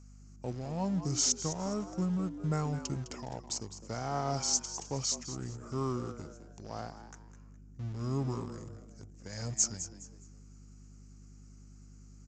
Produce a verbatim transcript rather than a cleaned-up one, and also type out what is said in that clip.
Along the star-glimmered mountain-tops, a vast clustering herd of black, murmuring, advancing.